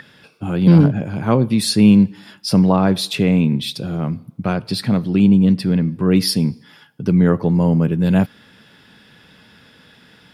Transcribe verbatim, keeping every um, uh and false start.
Uh, you know, mm. h- how have you seen some lives changed um, by just kind of leaning into and embracing the miracle moment? And then after